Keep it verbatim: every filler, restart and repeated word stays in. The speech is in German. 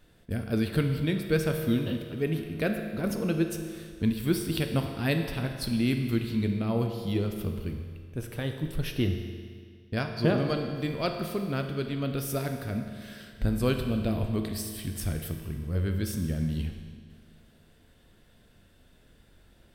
Ja, also ich könnte mich nirgends besser fühlen. Wenn ich, ganz, ganz ohne Witz, wenn ich wüsste, ich hätte noch einen Tag zu leben, würde ich ihn genau hier verbringen. Das kann ich gut verstehen. Ja, so ja. Wenn man den Ort gefunden hat, über den man das sagen kann, dann sollte man da auch möglichst viel Zeit verbringen, weil wir wissen ja nie.